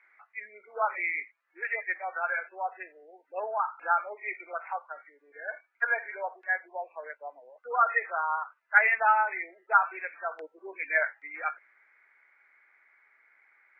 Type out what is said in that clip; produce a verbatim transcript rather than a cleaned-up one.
ပြည်သူလူထုကနေရွေးချယ်တင်မြှောက်ထားတဲ့အစိုးရသစ်ကိုလုံးဝရာနှုန်းပြည့်သူတို့ထောက်ခံကြိုးလို့တယ်ဆက်လက်ပြီးတော့ပူးပေါင်းပူးပေါင်းဆောင်ရွက်သွားမှာပေါ့အစိုးရသစ်ကတိုင်းရင်းသားတွေဦးစားပေးတဲ့ကြောင့်မို့သူတို့အနေနဲ့ဒီ